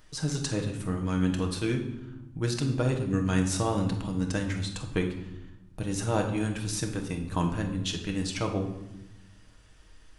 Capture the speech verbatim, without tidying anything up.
hesitated for a moment or two. Wisdom bade him remain silent upon the dangerous topic, but his heart yearned for sympathy and companionship in his trouble.